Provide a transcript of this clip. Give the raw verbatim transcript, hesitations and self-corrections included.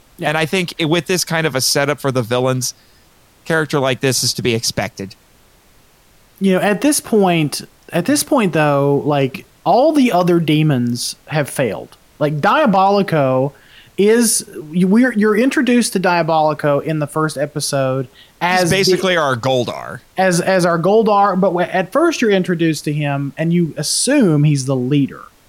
And I think with this kind of a setup for the villains, character like this is to be expected. You know, at this point, at this point though, like all the other demons have failed. Like Diabolico is we're you're introduced to Diabolico in the first episode as He's basically the, our Goldar. As as our Goldar, but at first you're introduced to him and you assume he's the leader.